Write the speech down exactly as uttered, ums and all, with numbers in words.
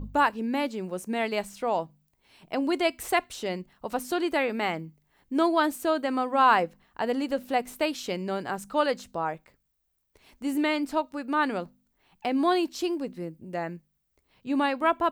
Buck imagined was merely a straw, and with the exception of a solitary man, no one saw them arrive at the little flag station known as College Park. This man talked with Manuel, and Molly chinked with them. "You might wrap up